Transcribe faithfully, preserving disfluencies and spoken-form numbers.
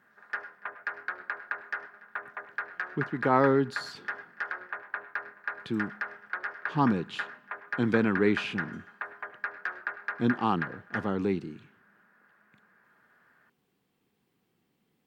With regards to homage and veneration and honor of Our Lady,